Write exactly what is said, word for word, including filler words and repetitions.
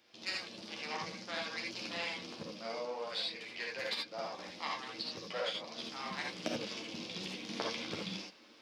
Do you want me to press repeat then? No, I see if you get it extra dial. Alright. Press on it. Alright.